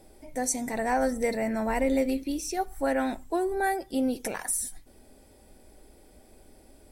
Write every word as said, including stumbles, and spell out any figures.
Los encargados de renovar el edificio fueron Ullman y Niklas.